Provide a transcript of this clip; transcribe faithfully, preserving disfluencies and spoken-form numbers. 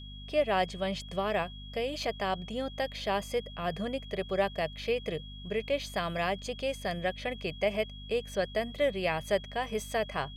चालुक्य राजवंश द्वारा कई शताब्दियों तक शासित आधुनिक त्रिपुरा का क्षेत्र ब्रिटिश साम्राज्य के संरक्षण के तहत एक स्वतंत्र रियासत का हिस्सा था।